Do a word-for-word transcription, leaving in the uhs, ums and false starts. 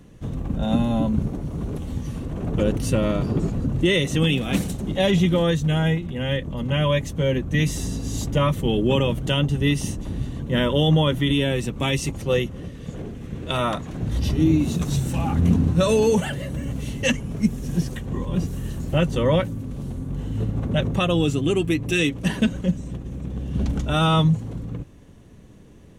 Um, but uh, yeah, so anyway, as you guys know, you know, I'm no expert at this stuff or what I've done to this. You know, all my videos are basically, uh, Jesus fuck, oh, Jesus Christ, that's all right. That puddle was a little bit deep. um,